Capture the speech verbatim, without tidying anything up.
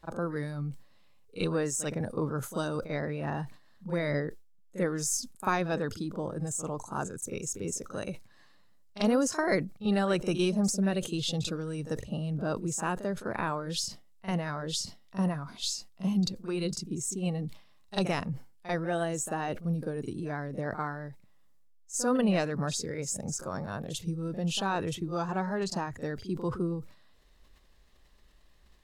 upper room. It was like an overflow area where there was five other people in this little closet space, basically. And it was hard. You know, like they gave him some medication to relieve the pain, but we sat there for hours and hours and hours and waited to be seen. And again, I realized that when you go to the E R, there are so many other more serious things going on. There's people who have been shot. There's people who had a heart attack. There are people who